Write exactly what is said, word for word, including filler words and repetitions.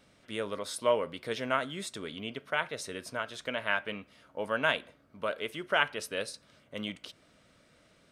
be a little slower because you're not used to it. You need to practice it. It's not just going to happen overnight. But if you practice this and you